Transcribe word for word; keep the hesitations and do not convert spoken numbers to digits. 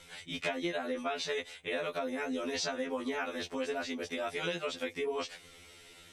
y cayera al embalse en la localidad leonesa de Boñar. Después de las investigaciones, los efectivos